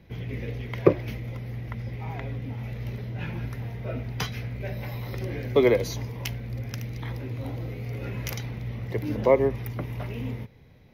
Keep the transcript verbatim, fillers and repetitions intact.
Look at this. Dip in the butter.